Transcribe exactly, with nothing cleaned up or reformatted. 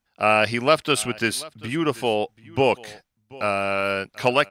Uh, he left us with this beautiful book, uh, collect.